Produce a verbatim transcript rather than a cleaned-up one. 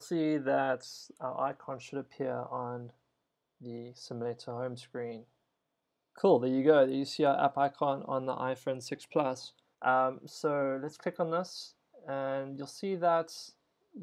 see that our icon should appear on the simulator home screen. Cool, there you go. There you see our app icon on the iPhone six Plus. Um, so let's click on this, and you'll see that